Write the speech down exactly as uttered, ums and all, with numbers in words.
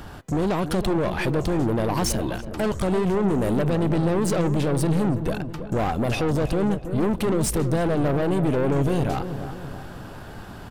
ملعقة واحدة من العسل، القليل من اللبن باللوز أو بجوز الهند. وملحوظة: يمكن استبدال اللبن بالألوفيرا.